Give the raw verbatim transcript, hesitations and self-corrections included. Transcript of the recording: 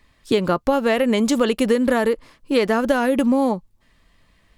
எங்க அப்பா வேற நெஞ்சு வலிக்குதுன்றாரு, ஏதாவது ஆயிடுமோ?